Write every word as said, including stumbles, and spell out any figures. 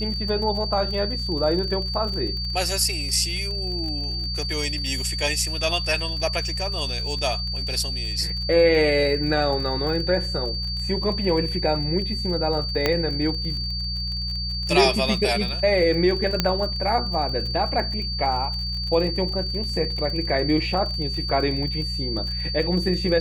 time tiver numa vantagem absurda, aí não tem o que fazer. Mas assim, se o campeão inimigo ficar em cima da lanterna, não dá pra clicar não, né? Ou dá? Uma impressão minha isso? É... Não, não, não é impressão. Se o campeão ele ficar muito em cima da lanterna, meio que... Trava meio que a lanterna, fica... né? É, meio que ela dá uma travada. Dá pra clicar, porém tem um cantinho certo pra clicar. É meio chatinho se ficarem muito em cima. É como se eles estivessem